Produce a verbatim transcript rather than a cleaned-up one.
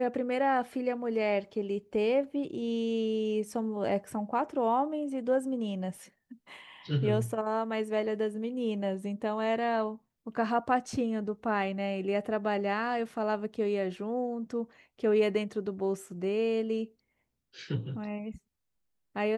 a primeira filha mulher que ele teve e somos, é, que são quatro homens e duas meninas. E eu Uhum. sou a mais velha das meninas, então era o, o carrapatinho do pai, né? Ele ia trabalhar, eu falava que eu ia junto, que eu ia dentro do bolso dele, mas aí eu